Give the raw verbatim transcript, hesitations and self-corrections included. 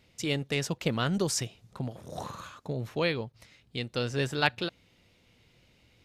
siente eso quemándose, como, como un fuego. Y entonces la clave